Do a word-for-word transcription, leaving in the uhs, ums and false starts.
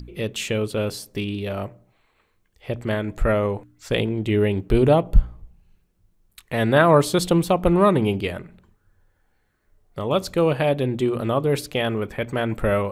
It shows us the uh, Hitman Pro thing during boot up. And now our system's up and running again. Now let's go ahead and do another scan with Hitman Pro